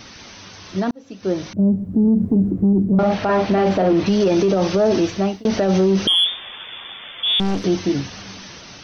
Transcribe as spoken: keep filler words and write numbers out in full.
Number sequence S two six eight one five nine seven D and date of birth is nineteenth February eighteen.